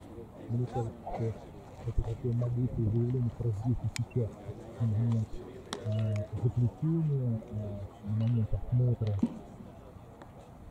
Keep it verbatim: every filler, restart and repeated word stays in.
Мне кажется, это такой могучее заявление про здесь и сейчас, на момент заключения, на момент осмотра.